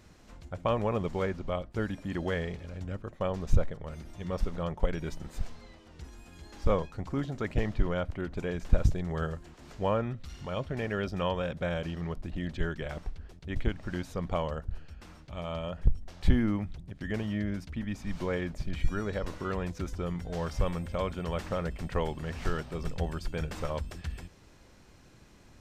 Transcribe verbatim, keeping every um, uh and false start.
I found one of the blades about thirty feet away, and I never found the second one. It must have gone quite a distance. So, conclusions I came to after today's testing were, one, my alternator isn't all that bad even with the huge air gap. It could produce some power. Uh, two, if you're going to use P V C blades, you should really have a furling system or some intelligent electronic control to make sure it doesn't overspin itself.